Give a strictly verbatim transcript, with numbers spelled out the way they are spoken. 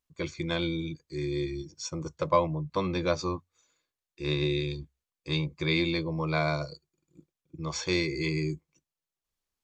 que al final eh, se han destapado un montón de casos. eh, es increíble como la, no sé, eh,